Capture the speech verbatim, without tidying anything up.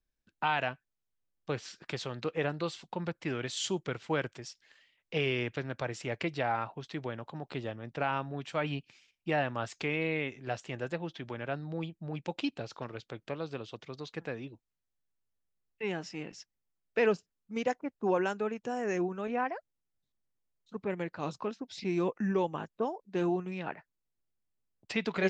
Ara, pues que son, do- eran dos competidores súper fuertes, eh, pues me parecía que ya Justo y Bueno como que ya no entraba mucho ahí y además que las tiendas de Justo y Bueno eran muy, muy poquitas con respecto a los de los otros dos que te digo. Sí, así es. Pero s- mira que tú hablando ahorita de De Uno y Ara, Supermercados con Subsidio lo mató De Uno y Ara. ¿Sí, tú crees